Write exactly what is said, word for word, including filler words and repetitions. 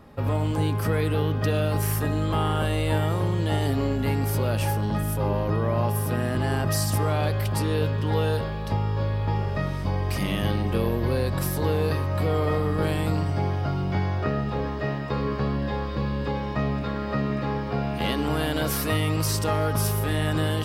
I've only cradled death in my own ending, flesh from far off and abstracted lit, candle wick flickering, and when a thing starts finishing